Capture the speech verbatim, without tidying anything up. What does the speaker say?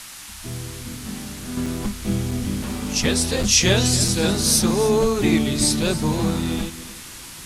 Часто-часто ссорились с тобой,